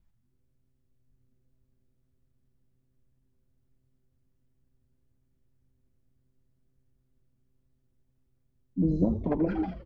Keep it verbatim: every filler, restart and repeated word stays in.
بالظبط والله.